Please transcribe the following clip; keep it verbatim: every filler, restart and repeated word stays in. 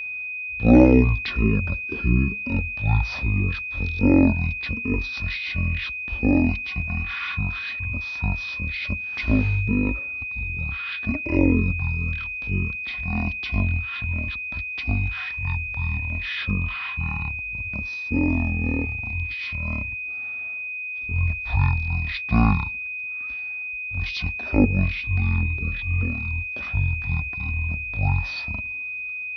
Brown told the court a briefing was provided to officers prior to their shifts on the fifth of September, in which the Audi was brought to their attention as potentially being associated with the firearm incident from the previous day. Mister Cabot's name was not included in the briefing.